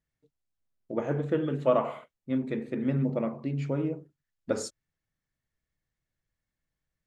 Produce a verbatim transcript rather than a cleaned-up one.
وبحب فيلم الفرح، يمكن فيلمين متناقضين شوية بس